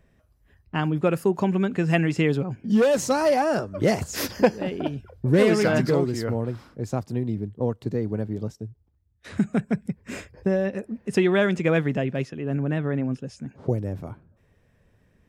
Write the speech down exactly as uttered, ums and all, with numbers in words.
And we've got a full complement because Henry's here as well. Yes, I am. Yes. Hey. Raring to go this morning, this afternoon even, or today, whenever you're listening. uh, so you're raring to go every day, basically, then, whenever anyone's listening. Whenever.